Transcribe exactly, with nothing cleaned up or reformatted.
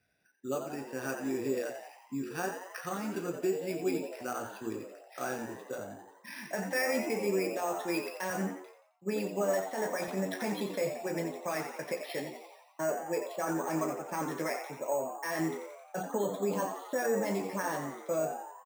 Lovely to have you here. You've had kind of a busy week last week, I understand. A very busy week last week. Um, we were celebrating the twenty-fifth Women's Prize for Fiction, uh, which I'm, I'm one of the founder directors of. And of course, we had so many plans for